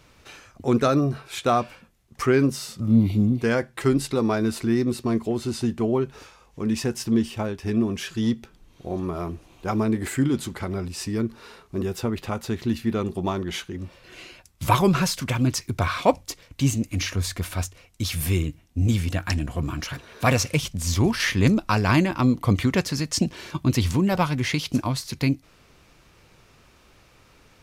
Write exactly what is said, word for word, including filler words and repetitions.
Und dann starb Prince, mhm. der Künstler meines Lebens, mein großes Idol. Und ich setzte mich halt hin und schrieb, um äh, ja, meine Gefühle zu kanalisieren. Und jetzt habe ich tatsächlich wieder einen Roman geschrieben. Warum hast du damals überhaupt diesen Entschluss gefasst, ich will nie wieder einen Roman schreiben? War das echt so schlimm, alleine am Computer zu sitzen und sich wunderbare Geschichten auszudenken?